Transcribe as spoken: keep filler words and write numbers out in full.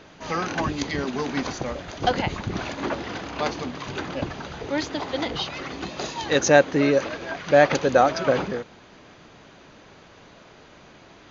third horn you hear will be the start. Okay. That's the, yeah. Where's the finish? It's at the back at the docks back here.